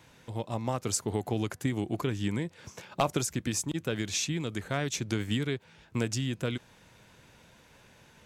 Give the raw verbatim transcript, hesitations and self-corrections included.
аматорського колективу України, авторські пісні та вірші, надихаючи до віри, надії та любові.